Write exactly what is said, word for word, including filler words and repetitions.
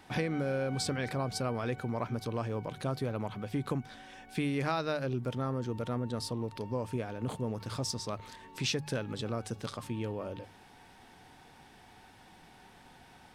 رحيم. مستمعي الكرام، السلام عليكم ورحمة الله وبركاته. أهلا مرحبا فيكم في هذا البرنامج، وبرنامجنا نسلط الضوء فيه على نخبة متخصصة في شتى المجالات الثقافية والإعلامية.